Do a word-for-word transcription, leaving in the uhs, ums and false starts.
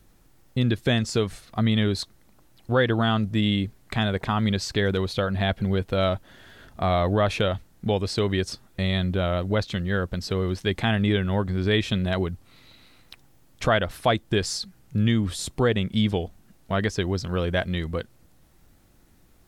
in defense of, I mean, it was right around the kind of the communist scare that was starting to happen with uh, uh, Russia, well, the Soviets and uh, Western Europe. And so it was they kind of needed an organization that would try to fight this new spreading evil. Well, I guess it wasn't really that new, but